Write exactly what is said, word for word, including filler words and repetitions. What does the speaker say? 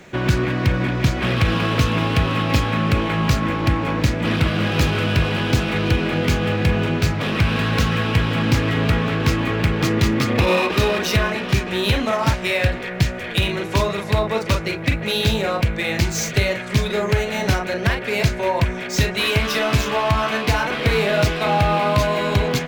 But they picked me up instead through the ringing of the night before. Said the engine's run and gotta pay a call.